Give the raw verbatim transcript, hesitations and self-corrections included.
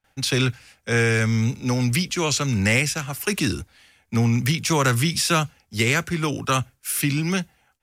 til øh, nogle videoer, som NASA har frigivet. Nogle videoer, der viser jagerpiloter filme